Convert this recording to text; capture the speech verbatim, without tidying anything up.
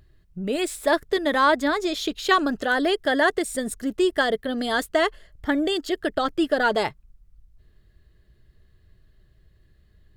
में सख्त नराज आं जे शिक्षा मंत्रालय कला ते संस्कृति कार्यक्रमें आस्तै फंडें च कटौती करा दा ऐ।